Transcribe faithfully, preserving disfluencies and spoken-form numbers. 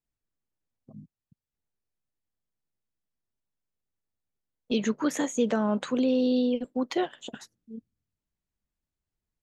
Et du coup, ça, c'est dans tous les routeurs, genre.